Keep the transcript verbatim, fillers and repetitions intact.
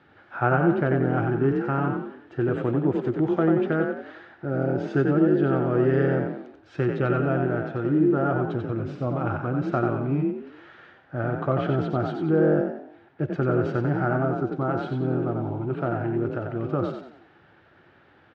حرم کریم اهل بیت هم تلفنی گفتگو خواهیم کرد. صدای جناب آقای سید جلال امیرعطایی و حجت الاسلام احمد سلامی، کارشناس مسئول اطلاع رسانی حرم حضرت معصومه و معاون فرهنگی و تبلیغات است.